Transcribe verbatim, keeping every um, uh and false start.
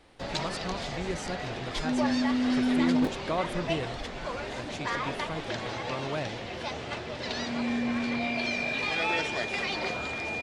She must not be a second in the passage, for fear which God forbid that she should be frightened and run away.